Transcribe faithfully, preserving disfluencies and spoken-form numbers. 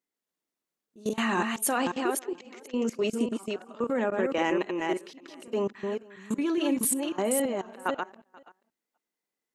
Yeah, so I also think things we see over and over again, and that keeps getting really inspired about